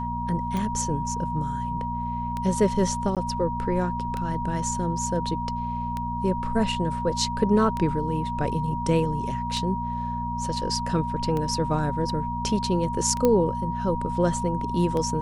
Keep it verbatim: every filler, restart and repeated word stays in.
an absence of mind, as if his thoughts were preoccupied by some subject the oppression of which could not be relieved by any daily action, such as comforting the survivors or teaching at the school in hope of lessening the evils in